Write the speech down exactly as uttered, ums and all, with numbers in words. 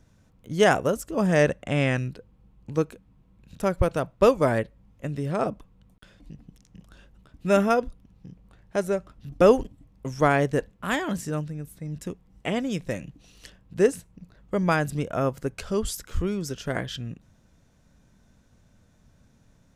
yeah, let's go ahead and look, talk about that boat ride in the hub. The hub has a boat ride that I honestly don't think it's themed to anything. This reminds me of the Coast Cruise attraction.